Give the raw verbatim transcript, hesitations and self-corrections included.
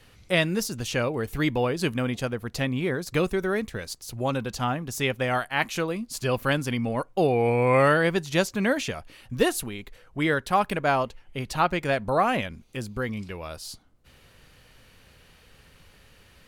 And this is the show where three boys who've known each other for ten years go through their interests, one at a time, to see if they are actually still friends anymore, or if it's just inertia. This week, we are talking about a topic that Brian is bringing to us.